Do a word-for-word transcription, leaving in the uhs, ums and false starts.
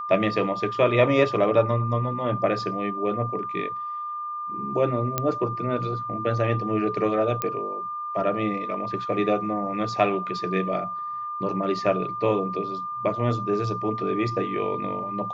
también sea homosexual. Y a mí eso, la verdad, no, no, no, no me parece muy bueno porque, bueno, no es por tener un pensamiento muy retrógrada, pero para mí la homosexualidad no, no es algo que se deba normalizar del todo. Entonces, más o menos desde ese punto de vista, yo no, no